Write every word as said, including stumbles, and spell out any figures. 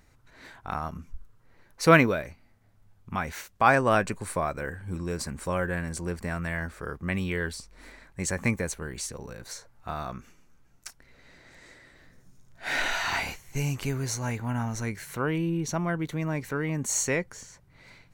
Um, so anyway, my f- biological father, who lives in Florida and has lived down there for many years, at least I think that's where he still lives. Um, I think it was like when I was like three, somewhere between like three and six,